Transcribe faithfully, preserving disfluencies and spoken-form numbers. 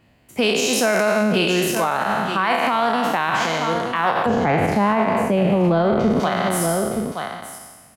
Page Servo Page One. High quality fashion without the price tag. Say hello to Quince. Hello to Quince.